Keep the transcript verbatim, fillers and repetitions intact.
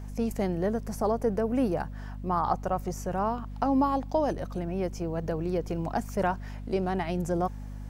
تكثيف للاتصالات الدولية مع أطراف الصراع أو مع القوى الإقليمية والدولية المؤثرة لمنع انزلاق